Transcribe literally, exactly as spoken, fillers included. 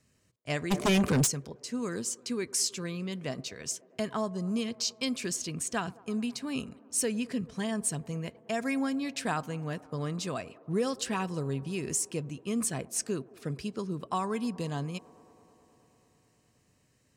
Everything from simple tours to extreme adventures and all the niche, interesting stuff in between. So you can plan something that everyone you're traveling with will enjoy. Real traveler reviews give the inside scoop from people who've already been on the